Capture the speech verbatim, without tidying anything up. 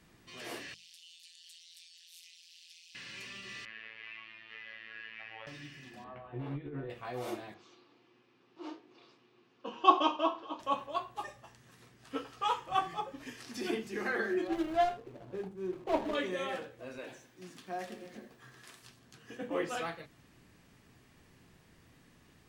And you literally high one max. Did you hear that? Oh my yeah. god! That's it. He's packing it. Oh, he's sucking.